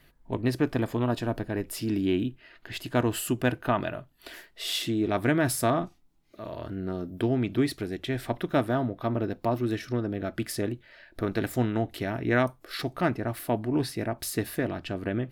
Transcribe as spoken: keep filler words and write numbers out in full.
Vorbim despre telefonul acela pe care ți-l iei, că știi că are o super cameră. Și la vremea sa, în două mii doisprezece, faptul că aveam o cameră de patruzeci și unu de megapixeli pe un telefon Nokia era șocant, era fabulos, era P S F la acea vreme